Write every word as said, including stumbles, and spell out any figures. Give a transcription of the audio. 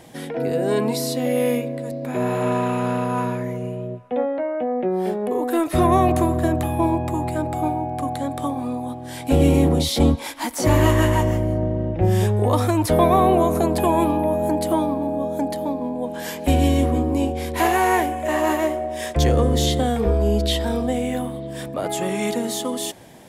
跟你 say goodbye， 不敢碰，不敢碰，不敢碰，不敢碰，我以为心还在。我很痛，我很痛，我很痛，我很痛，我以为你还爱，就像一场没有麻醉的手术。